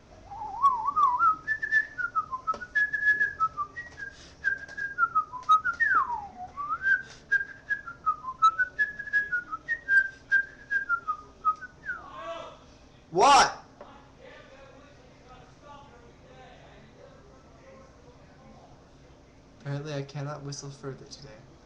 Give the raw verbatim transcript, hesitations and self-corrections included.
What? Apparently I cannot whistle further today.